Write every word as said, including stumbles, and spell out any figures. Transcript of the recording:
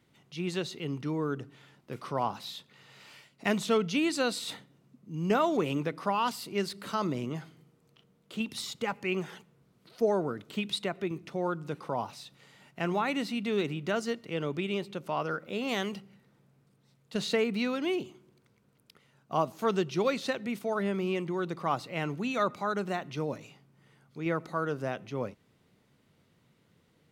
Jesus endured the cross. And so Jesus, knowing the cross is coming, keeps stepping forward, keeps stepping toward the cross. And why does he do it? He does it in obedience to Father and to save you and me. Uh, for the joy set before him, he endured the cross. And we are part of that joy. We are part of that joy.